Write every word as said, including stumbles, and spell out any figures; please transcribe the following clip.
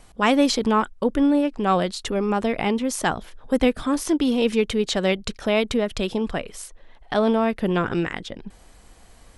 why they should not openly acknowledge to her mother and herself what their constant behavior to each other declared to have taken place, Eleanor could not imagine.